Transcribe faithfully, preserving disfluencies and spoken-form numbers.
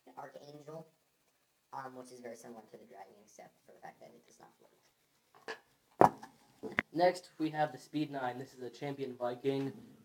an Archangel, um, which is very similar to the dragon, except for the fact that it does not float. Next, we have the Speed nine. This is a champion Viking